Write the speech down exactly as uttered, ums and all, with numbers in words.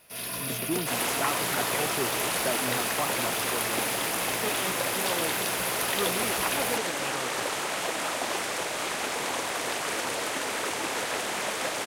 just doing to establish that culture that we have talked about before. And, and, you know, like, for me, I'm a bit of an anarchist.